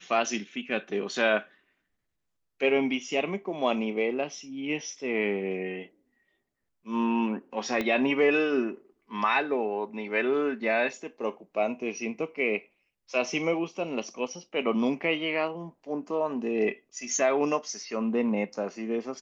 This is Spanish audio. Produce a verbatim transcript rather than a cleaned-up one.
fácil, fíjate, o sea, pero enviciarme como a nivel así, este, mm, o sea, ya a nivel malo, nivel ya este preocupante, siento que, o sea, sí me gustan las cosas, pero nunca he llegado a un punto donde sí sea una obsesión de neta, así de esas